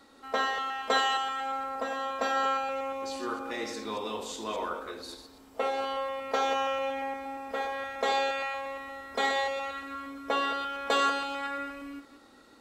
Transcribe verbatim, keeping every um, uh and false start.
This verse pays to go a little slower because